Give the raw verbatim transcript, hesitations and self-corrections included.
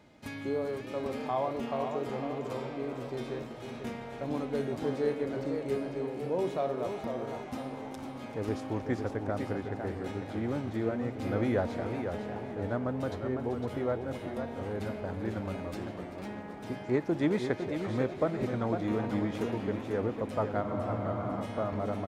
કેવો મતલબ ખાવાનું ખાવ છો જણાવજો કેવી રીતે છે, તમને કંઈ દુખે છે કે નથી, કેવું કેવું બહુ સારું લાગે. સારું લાગે કે ભાઈ સ્ફૂર્તિ સાથે કામ કરી શકાય છે. જીવન જીવવાની એક નવી આશા આશા એના મનમાં છે એ બહુ મોટી વાત નથી. હવે એના ફેમિલીના મનમાં એ તો જીવી શકે, અમે પણ એક નવું જીવન જીવી શકું, કેમ કે હવે પપ્પા કામ પપ્પા અમારા